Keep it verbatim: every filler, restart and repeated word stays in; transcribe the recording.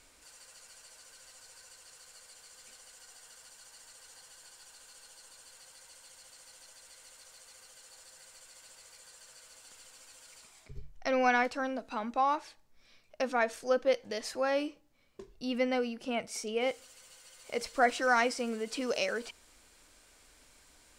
And when I turn the pump off, if I flip it this way, even though you can't see it, it's pressurizing the two air tanks.